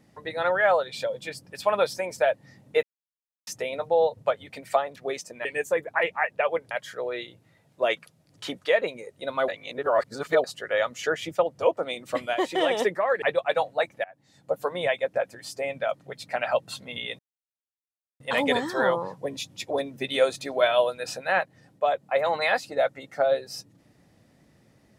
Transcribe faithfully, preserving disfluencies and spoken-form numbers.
from being on a reality show. It just, it's one of those things that it's sustainable, but you can find ways to, and it's like, I, I that would naturally like keep getting it. You know, my in it or yesterday, I'm sure she felt dopamine from that. She likes to garden. I don't, I don't like that. But for me, I get that through stand-up, which kind of helps me. And, and oh, I get wow. it through when, when videos do well and this and that. But I only ask you that because